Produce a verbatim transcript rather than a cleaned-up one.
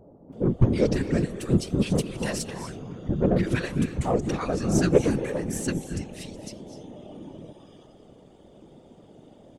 eight hundred twenty-eight meters tall, equivalent to two thousand seven hundred seventeen feet.